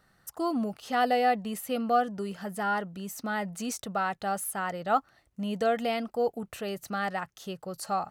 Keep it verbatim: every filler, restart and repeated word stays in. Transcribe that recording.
यसको मुख्यालय डिसेम्बर दुई हजार बिसमा जिस्टबाट सारेर नेदरल्यान्डको उट्रेचमा राखिएको छ।